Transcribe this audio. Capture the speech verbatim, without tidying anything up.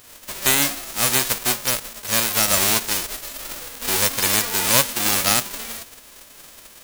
tem a audiência pública realizada ontem, o requerimento do nosso mandato,